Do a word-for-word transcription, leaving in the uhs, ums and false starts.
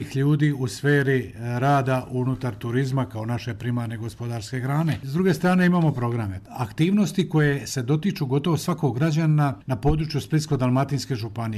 ljudi u sferi rada unutar turizma kao naše primarne gospodarske grane. S druge strane imamo programe. Aktivnosti koje se dotiču gotovo svakog građana na području Splitsko-dalmatinske županije.